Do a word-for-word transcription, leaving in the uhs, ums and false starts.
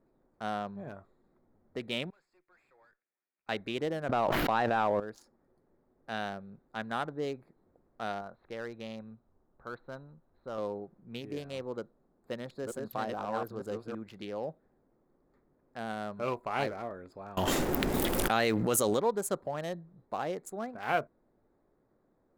Um, yeah. The game was super short. I beat it in about five hours. Um, I'm not a big uh, scary game person, so me yeah. being able to finish this in five hours was a huge deal. Um, oh, five I, hours! Wow. I was a little disappointed by its length. That